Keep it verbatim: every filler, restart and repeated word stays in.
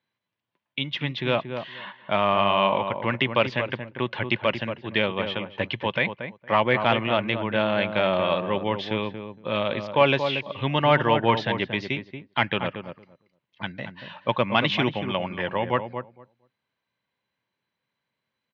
ఇంచుమించుగా ఆహ్, ఒక twenty percent to thirty percent ఉద్యోగావకాశాలు తగ్గిపోతాయి. రాబోయే కాలంలో అన్నీ గూడా ఇంకా రోబోట్స్ ఆహ్, it's called as humanoid robots అని జెప్పేసి అంటున్నారు. అంటే ఒక మనిషి రూపంలో ఉండే రోబోట్